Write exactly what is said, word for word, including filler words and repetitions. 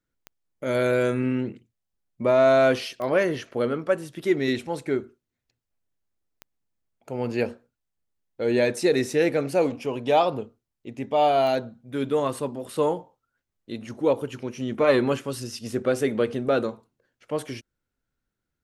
Euh, Bah, je- en vrai, je pourrais même pas t'expliquer, mais je pense que, comment dire, euh, il y a, tu sais, il y a des séries comme ça où tu regardes et t'es pas dedans à cent pour cent et du coup, après, tu continues pas. Et moi, je pense que c'est ce qui s'est passé avec Breaking Bad, hein. Je pense que je